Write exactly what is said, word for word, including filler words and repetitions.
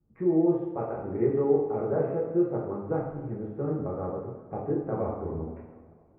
اوس پتہٕ انگریزو ارداہ شیتھ تہٕ ستونزاہ کہِ ہندوستٲنۍ بغاوتہٕ پتہٕ تباہ کوٚرمُت۔